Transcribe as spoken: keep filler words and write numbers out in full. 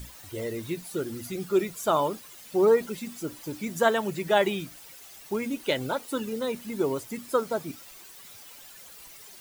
गॅरेजींत servicing करीत सावन पळय कशी चकचकीत जाल्या म्हजी गाडी. पयलीं केन्नाच चल्ली ना इतली वेवस्थीत चलता ती.